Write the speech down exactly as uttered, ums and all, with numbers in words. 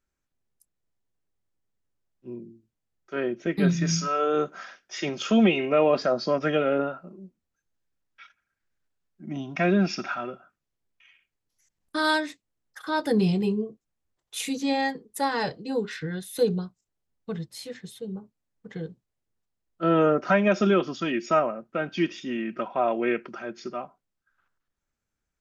嗯，对，这个其实嗯，挺出名的，我想说这个人你应该认识他的。他他的年龄区间在六十岁吗？或者七十岁吗？或者呃，他应该是六十岁以上了，但具体的话我也不太知道。